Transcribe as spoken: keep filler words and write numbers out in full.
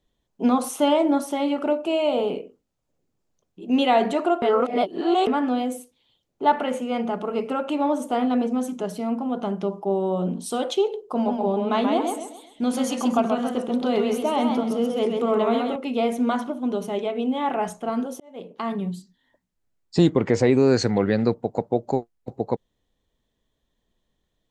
No sé, no sé, yo creo que, mira, yo creo que el problema no es la presidenta, porque creo que íbamos a estar en la misma situación como tanto con Xochitl como con Maines. No sé si compartas este punto de vista, entonces el problema yo creo que ya es más profundo, o sea, ya viene arrastrándose de años. Sí, porque se ha ido desenvolviendo poco a poco, poco